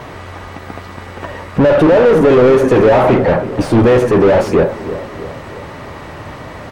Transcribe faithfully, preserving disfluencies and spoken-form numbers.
Naturales del oeste de África y sudeste de Asia.